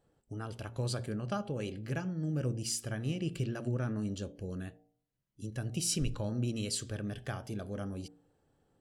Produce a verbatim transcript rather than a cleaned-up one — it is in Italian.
Un'altra cosa che ho notato è il gran numero di stranieri che lavorano in Giappone. In tantissimi combini e supermercati lavorano gli